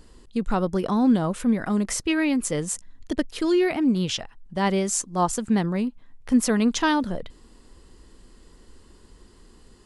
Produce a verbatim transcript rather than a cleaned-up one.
You probably all know from your own experiences the peculiar amnesia, that is, loss of memory, concerning childhood.